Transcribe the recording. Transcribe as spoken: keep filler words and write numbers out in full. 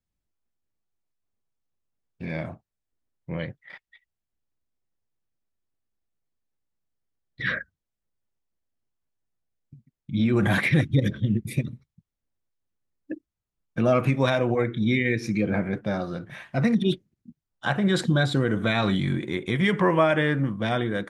Yeah, right. You were not gonna get a hundred. A lot of people had to work years to get a hundred thousand. I think just I think just commensurate of value. I- If you're providing value that